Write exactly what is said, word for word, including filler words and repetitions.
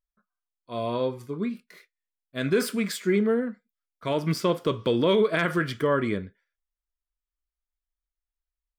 of the week. And this week's streamer calls himself the Below Average Guardian.